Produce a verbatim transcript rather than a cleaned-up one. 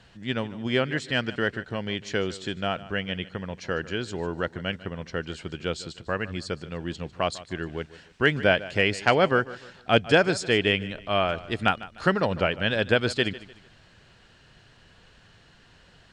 you know, we understand that Director Comey chose to not bring any criminal charges or recommend criminal charges for the Justice Department. He said that no reasonable prosecutor would bring that case. However, a devastating, uh, if not criminal indictment, a devastating